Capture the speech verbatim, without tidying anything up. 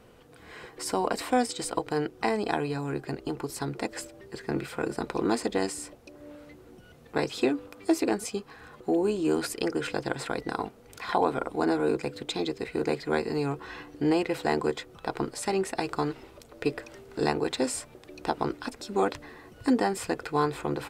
So at first just open any area where you can input some text. It can be, for example, messages. Right here, as you can see, we use English letters right now. However, whenever you'd like to change it, if you would like to write in your native language, tap on the settings icon, pick languages, tap on add keyboard, and then select one from the